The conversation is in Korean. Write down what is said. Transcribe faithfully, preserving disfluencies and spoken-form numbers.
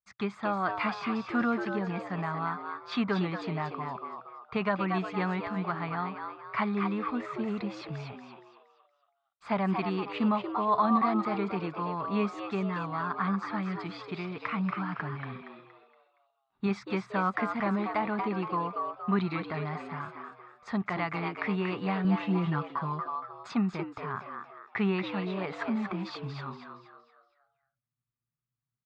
예수께서 다시 두로 지경에서 나와 시돈을 지나고 데가볼리 지경을 통과하여 갈릴리 호수에 이르시매 사람들이 귀먹고 어눌한 자를 데리고 예수께 나와 안수하여 주시기를 간구하거늘 예수께서 그 사람을 따로 데리고 무리를 떠나사 손가락을 그의 양 귀에 넣고 침뱉어 그의 혀에 손을 대시며